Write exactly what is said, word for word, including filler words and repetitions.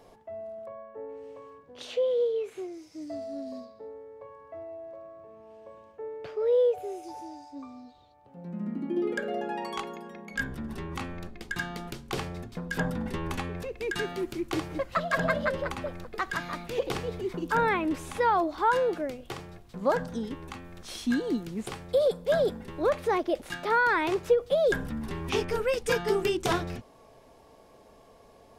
Jesus. Please. I'm so hungry. Look, eat cheese. Eat, eat. Looks like it's time to eat. Hickory dickory dock.